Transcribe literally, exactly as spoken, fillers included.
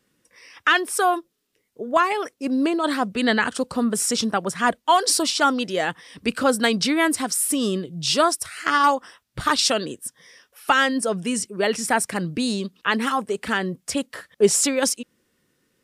And so while it may not have been an actual conversation that was had on social media, because Nigerians have seen just how passionate fans of these reality stars can be and how they can take a serious